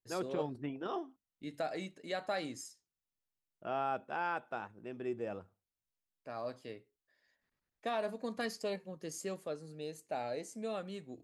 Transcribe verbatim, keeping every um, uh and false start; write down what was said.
Não é o Pessoa. Tchãozinho, não? E, tá, e, e a Thaís? Ah, tá, tá. Lembrei dela. Tá, ok. Cara, eu vou contar a história que aconteceu faz uns meses. Tá, esse meu amigo,